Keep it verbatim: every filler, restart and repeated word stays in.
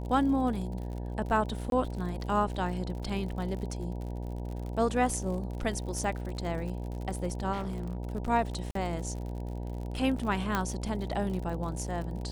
One morning, about a fortnight after I had obtained my liberty, Earl Dressel, Principal Secretary, as they style him, for private affairs, came to my house attended only by one servant.